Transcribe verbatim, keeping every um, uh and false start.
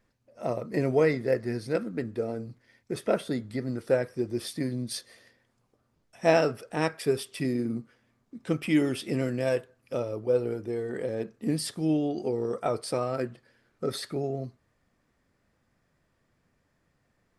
uh, in a way that has never been done, especially given the fact that the students have access to computers, internet, uh, whether they're at in school or outside of school.